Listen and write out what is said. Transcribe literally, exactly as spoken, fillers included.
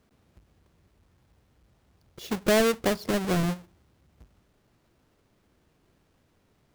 Читаю по слогам.